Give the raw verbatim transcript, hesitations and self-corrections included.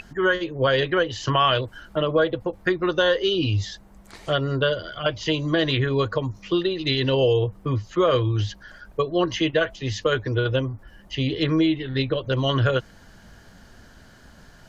great way, a great smile, and a way to put people at their ease. And uh, I'd seen many who were completely in awe, who froze, but once she'd actually spoken to them, she immediately got them on her